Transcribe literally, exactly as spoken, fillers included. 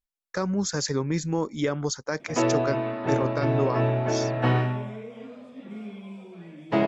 Camus hace lo mismo y ambos ataques chocan, derrotando a ambos.